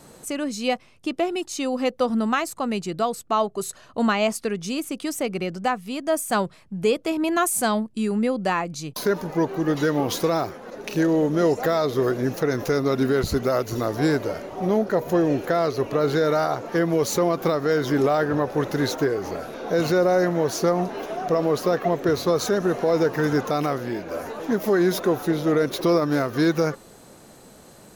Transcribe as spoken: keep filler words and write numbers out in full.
Cirurgia que permitiu o retorno mais comedido aos palcos, o maestro disse que o segredo da vida são determinação e humildade. Sempre procuro demonstrar que o meu caso, enfrentando adversidades na vida, nunca foi um caso para gerar emoção através de lágrima por tristeza. É gerar emoção para mostrar que uma pessoa sempre pode acreditar na vida. E foi isso que eu fiz durante toda a minha vida.